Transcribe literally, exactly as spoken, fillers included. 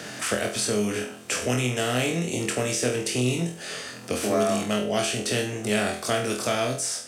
for episode twenty-nine in twenty seventeen before wow. the Mount Washington, yeah, climb to the clouds.